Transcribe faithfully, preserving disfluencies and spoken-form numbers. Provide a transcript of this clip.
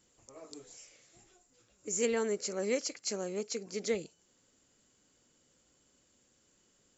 зеленый человечек человечек диджей